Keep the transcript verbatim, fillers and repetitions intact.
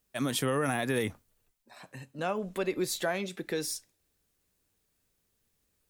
Get much of a run out, did he? No, but it was strange because